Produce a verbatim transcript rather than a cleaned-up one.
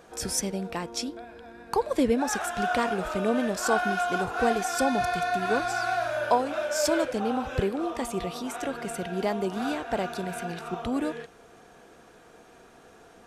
suceden, Kachi? ¿Cómo debemos explicar los fenómenos ovnis de los cuales somos testigos? Hoy solo tenemos preguntas y registros que servirán de guía para quienes en el futuro